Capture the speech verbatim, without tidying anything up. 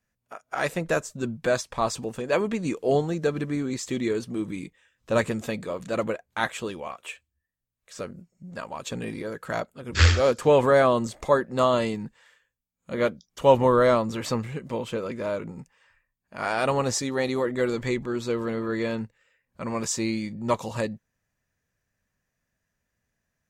I think that's the best possible thing. That would be the only W W E Studios movie that I can think of that I would actually watch. Because I'm not watching any other crap. I could be like, oh, twelve rounds, part nine. I got twelve more rounds or some bullshit like that. And I don't want to see Randy Orton go to the papers over and over again. I don't want to see Knucklehead